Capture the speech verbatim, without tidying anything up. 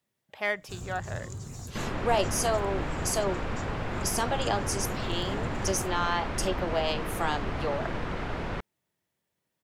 compared to your hurt. Right. So, so somebody else's pain does not take away from your.